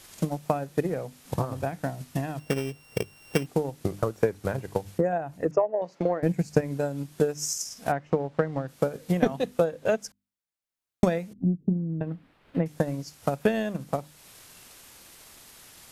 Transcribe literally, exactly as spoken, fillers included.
H T M L five video wow. in the background. Yeah, pretty, pretty cool. I would say it's magical. Yeah, it's almost more interesting than this actual framework, but you know, but that's anyway. You can make things puff in and puff